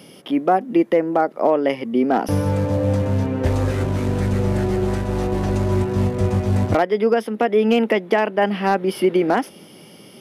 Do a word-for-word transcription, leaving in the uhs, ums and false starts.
Akibat ditembak oleh Dimas. Raja juga sempat ingin kejar dan habisi Dimas,